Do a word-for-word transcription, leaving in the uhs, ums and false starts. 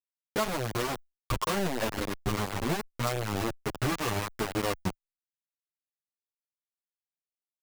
Chciałbym było spokojnie